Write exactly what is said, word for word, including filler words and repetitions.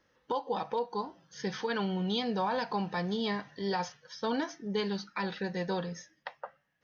Poco a poco se fueron uniendo a la compañía las zonas de los alrededores.